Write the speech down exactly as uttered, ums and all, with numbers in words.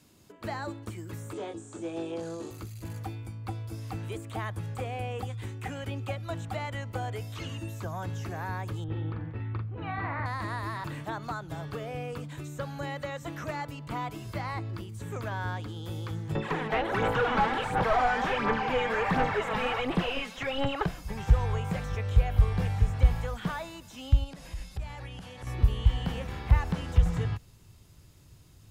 About to set sail. This kind of day couldn't get much better, but it keeps on trying. Yeah, I'm on my way. Somewhere there's a Krabby Patty that needs frying. And who's the lucky sponge in the mirror who is living his dream? Who's always extra careful with his dental hygiene? Gary, it's me, happy just to